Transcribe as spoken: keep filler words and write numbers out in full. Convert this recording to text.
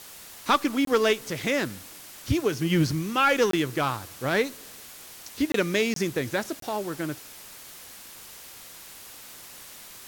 How could we relate to him? He was used mightily of God, right? He did amazing things. That's the Paul we're going to